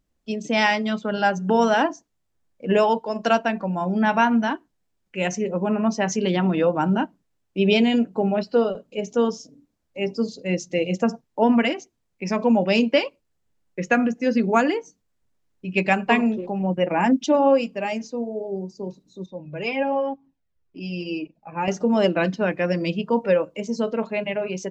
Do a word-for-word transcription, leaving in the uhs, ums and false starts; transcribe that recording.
quince años o en las bodas, luego contratan como a una banda, que así, bueno, no sé, así le llamo yo, banda, y vienen como esto, estos, estos, este, estos hombres, que son como veinte, que están vestidos iguales, y que cantan Ok. como de rancho, y traen su, su, su sombrero, y ajá, es como del rancho de acá de México, pero ese es otro género, y ese